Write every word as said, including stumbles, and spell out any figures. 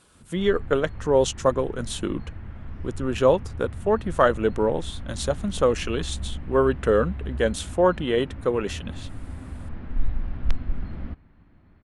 Fierce electoral struggle ensued, with the result that forty-five Liberals and seven Socialists were returned against forty-eight coalitionists.